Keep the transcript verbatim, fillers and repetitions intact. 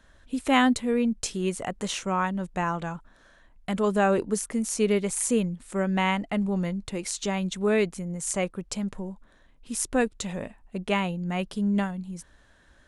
He found her in tears at the shrine of Balder, and although it was considered a sin for a man and woman to exchange words in this sacred temple, he spoke to her, again making known his